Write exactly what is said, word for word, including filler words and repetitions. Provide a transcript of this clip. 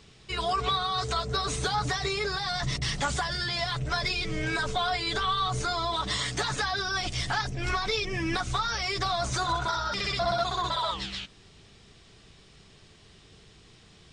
Olmaz kıssa seninle teselli etmedin ne faydası var, teselli etmedin ne faydası var.